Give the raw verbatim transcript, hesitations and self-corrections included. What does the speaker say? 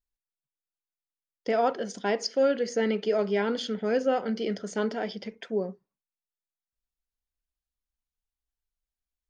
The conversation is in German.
Der Ort ist reizvoll durch seine georgianischen Häuser und die interessante Architektur.